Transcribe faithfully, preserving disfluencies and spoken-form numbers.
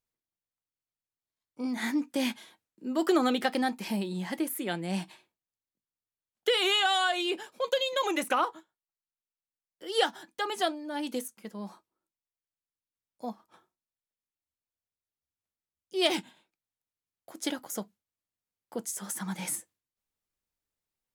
なんて、僕の飲みかけなんて嫌ですよね。って、あい、本当に飲むんですか？いや、ダメじゃないですけど。あ。いえ、こちらこそごちそうさまです。